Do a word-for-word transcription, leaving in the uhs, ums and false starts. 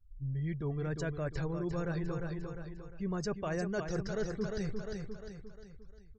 मी डोंगराच्या काठावर उभा राहिलो राहिलो की माझ्या पायांना थरथरच सुटते.